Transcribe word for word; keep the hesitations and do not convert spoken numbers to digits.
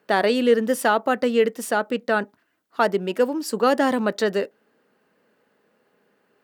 தரையிலிருந்து சாப்பாட்டை எடுத்து சாப்பிட்டான். அது மிகவும் சுகாதாரமற்றது.